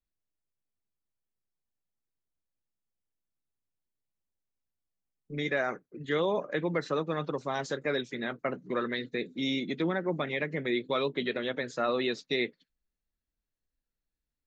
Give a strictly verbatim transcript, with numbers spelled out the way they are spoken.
Mira, yo he conversado con otros fans acerca del final particularmente y yo tengo una compañera que me dijo algo que yo no había pensado y es que